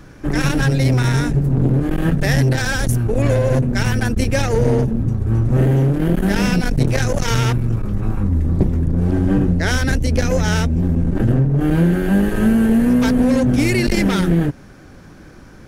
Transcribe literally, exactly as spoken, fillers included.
kanan lima, tenda sepuluh, kanan tiga U, kanan tiga U up, kanan tiga U up, empat puluh kiri lima.